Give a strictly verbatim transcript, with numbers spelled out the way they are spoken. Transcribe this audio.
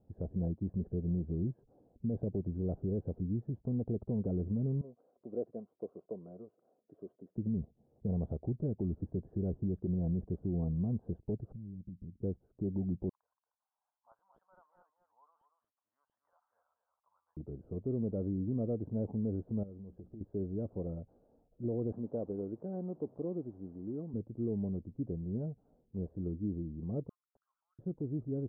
της αθηναϊκής νυχτερινής ζωής μέσα από τις γλαφυρές αφηγήσεις των εκλεκτών καλεσμένων μου που βρέθηκαν στο σωστό μέρος τη σωστή στιγμή. Για να μας ακούτε, ακολουθήστε τη σειρά χίλιες και μία νύχτες του One Man σε Spotify, Apple Podcasts και Google Podcasts. Μαζί μου σήμερα μια δικηγόρος και κυρίως συγγραφέας. Το περισσότερο με τα διηγήματά της να έχουν μέχρι σήμερα δημοσιευθεί σε διάφορα λογοτεχνικά περιοδικά, ενώ το πρώτο της βιβλίο με τίτλο «Μονοτική ταινία», μια συλλογή διηγημάτων, το δύο χιλιάδες